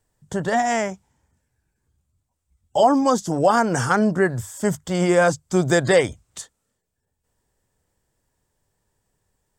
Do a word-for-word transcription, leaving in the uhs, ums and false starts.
Today, almost one hundred fifty years to the date,